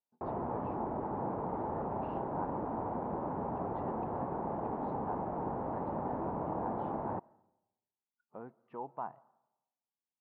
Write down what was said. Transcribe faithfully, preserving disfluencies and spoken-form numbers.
而九百